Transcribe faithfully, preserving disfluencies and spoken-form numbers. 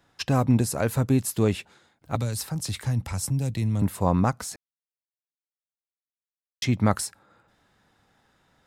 Buchstaben des Alphabets durch, aber es fand sich kein passender, den man vor Max schied Max.